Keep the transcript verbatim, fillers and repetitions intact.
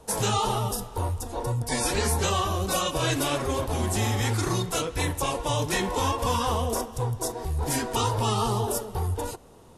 Да, ты звезда, давай народ удиви круто, ты попал, ты попал, ты попал.